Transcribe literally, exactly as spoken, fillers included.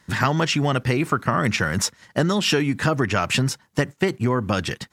how much you want to pay for car insurance, and they'll show you coverage options that fit your budget.